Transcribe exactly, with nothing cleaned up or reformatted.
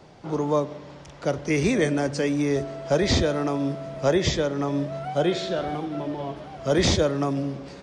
पूर्वक करते ही रहना चाहिए। हरिशरणम हरिशरणम हरिशरणम मम हरिशरणम।